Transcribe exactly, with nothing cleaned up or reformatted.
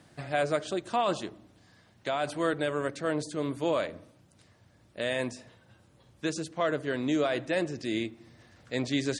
has actually called you. God's word never returns to him void. And this is part of your new identity in Jesus